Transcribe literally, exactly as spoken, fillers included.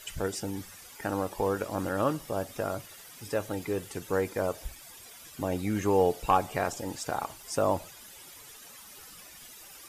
each person kind of record on their own, but uh, it's definitely good to break up my usual podcasting style. So